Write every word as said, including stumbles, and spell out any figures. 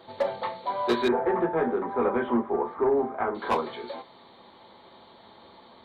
This is independent television for schools and colleges.